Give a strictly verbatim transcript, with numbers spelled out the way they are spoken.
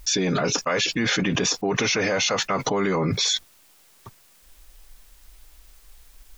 sehen als Beispiel für die despotische Herrschaft Napoleons.